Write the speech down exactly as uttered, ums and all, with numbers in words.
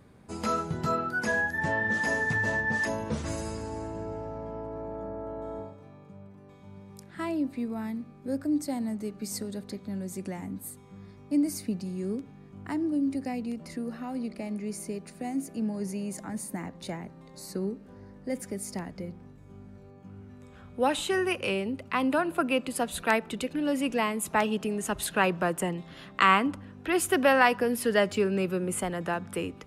Hi everyone, welcome to another episode of Technology Glance. In this video, I'm going to guide you through how you can reset friends emojis on Snapchat. So, let's get started. Watch till the end and don't forget to subscribe to Technology Glance by hitting the subscribe button and press the bell icon so that you'll never miss another update.